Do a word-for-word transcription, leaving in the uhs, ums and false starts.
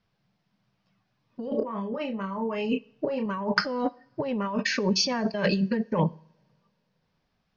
湖广卫矛为卫矛科卫矛属下的一个种。